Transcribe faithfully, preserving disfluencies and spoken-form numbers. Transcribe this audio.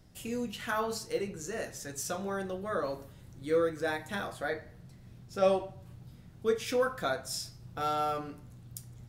huge house, it exists. It's somewhere in the world, your exact house, right? So with shortcuts, um,